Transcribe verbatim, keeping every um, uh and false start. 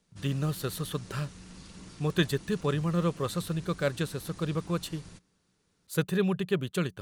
ଦିନ ଶେଷ ସୁଦ୍ଧା ମୋତେ ଯେତେ ପରିମାଣର ପ୍ରଶାସନିକ କାର୍ଯ୍ୟ ଶେଷ କରିବାକୁ ଅଛି, ସେଥିରେ ମୁଁ ଟିକେ ବିଚଳିତ।